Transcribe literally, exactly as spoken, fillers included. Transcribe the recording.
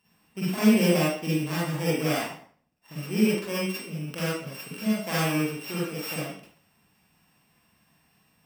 We pointed at the non-holy ground, and we have placed in darkness the campfire of the truth of sight.